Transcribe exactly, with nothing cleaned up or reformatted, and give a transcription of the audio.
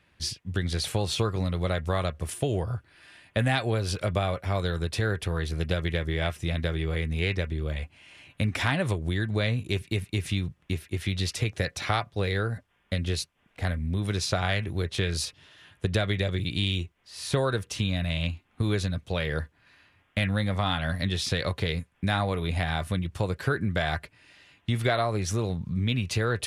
brings us full circle into what I brought up before, and that was about how they're the territories of the W W F, the N W A, and the A W A. In kind of a weird way, if if if you if if you just take that top layer and just kind of move it aside, which is the W W E, sort of T N A, who isn't a player, and Ring of Honor, and just say, okay, now what do we have? When you pull the curtain back, you've got all these little mini territories